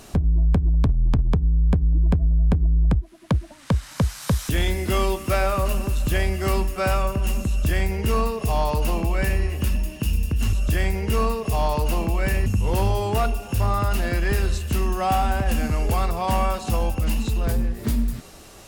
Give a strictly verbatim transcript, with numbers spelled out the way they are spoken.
Jingle bells, jingle bells, jingle all the way, jingle all the way. Oh, what fun it is to ride in a one-horse open sleigh.